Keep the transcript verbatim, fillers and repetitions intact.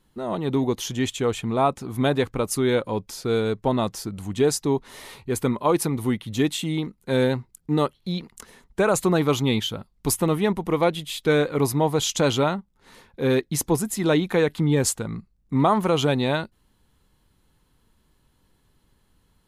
no niedługo trzydzieści osiem lat. W mediach pracuję od e, ponad dwudziestu. Jestem ojcem dwójki dzieci. E, no i teraz to najważniejsze. Postanowiłem poprowadzić tę rozmowę szczerze e, i z pozycji laika, jakim jestem. Mam wrażenie,